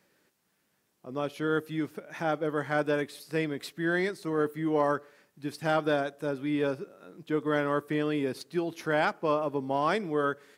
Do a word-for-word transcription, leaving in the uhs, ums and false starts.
I'm not sure if you have ever had that ex- same experience, or if you are just have that, as we uh, joke around in our family, a steel trap uh, of a mind where